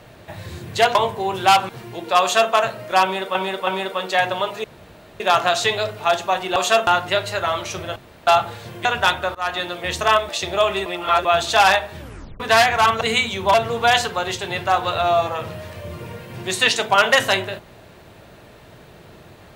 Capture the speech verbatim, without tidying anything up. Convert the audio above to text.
जनताओं को लाभ। उक्त अवसर पर ग्रामीण ग्रामीण ग्रामीण पंचायत मंत्री राधा सिंह, भाजपा जिला अवसर अध्यक्ष राम सुमिरन, डॉक्टर राजेंद्र मेश्राम, सिंगरौली शाह, विधायक राम ही, युवा लुबैस, वरिष्ठ नेता और विशिष्ट पांडे सहित